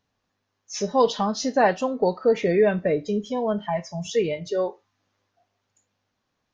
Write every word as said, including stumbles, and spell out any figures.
此后长期在中国科学院北京天文台从事研究。